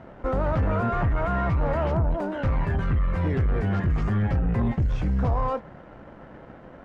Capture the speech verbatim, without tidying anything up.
Here it is. She called.